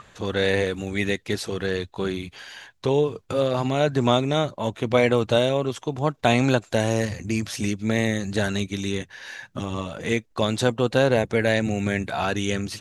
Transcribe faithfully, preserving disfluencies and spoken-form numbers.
सो रहे हैं, मूवी देख के सो रहे हैं कोई। तो अ, हमारा दिमाग ना ऑक्यूपाइड होता है और उसको बहुत टाइम लगता है डीप स्लीप में जाने के लिए। अ, एक कॉन्सेप्ट होता है rapid eye movement, R E M